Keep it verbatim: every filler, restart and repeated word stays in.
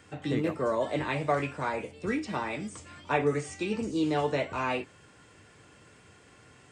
of being a girl, and I have already cried three times. I wrote a scathing email that I